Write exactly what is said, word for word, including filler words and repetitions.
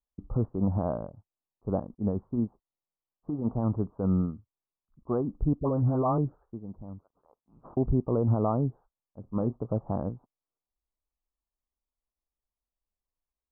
pushing her to that. You know, she's she's encountered some great people in her life. She's encountered full people in her life, as most of us have.